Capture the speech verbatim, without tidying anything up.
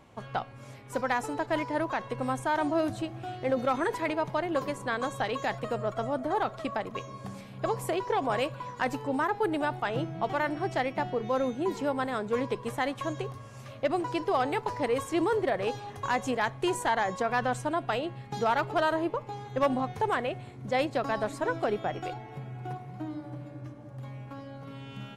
भक्त सेपटे आसंता काली ठारू कार्तिक मास आरंभ होउछि एणु ग्रहण छाड़िबा परे लोके स्नान सारी कार्तिक व्रत मध्य रखि पारिबे एवं सेही क्रम आज कुमार पूर्णिमा पई अपराह्न चारिटा पूर्वरु ही झियो माने अंजलि टेकी सारी छंती एवं किंतु अन्य पक्षरे श्रीमंदिर रे आज राति सारा जगा दर्शन पई द्वार खोला रहिबो एवं भक्त माने जाई जगा दर्शन करि पारिबे।